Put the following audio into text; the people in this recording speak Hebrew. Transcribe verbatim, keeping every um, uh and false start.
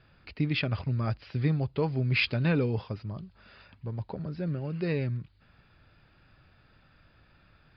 אקטיבי שאנחנו מעצבים אותו והוא משתנה לאורך הזמן. במקום הזה מאוד...